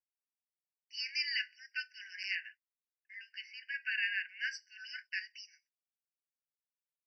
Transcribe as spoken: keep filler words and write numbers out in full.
Tienen la pulpa coloreada, lo que sirve para dar más color al vino.